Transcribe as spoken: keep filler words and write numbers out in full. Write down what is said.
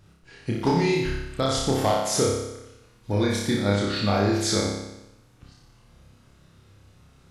In Gummi lasst man Fatze, man lässt ihn also schnalzen.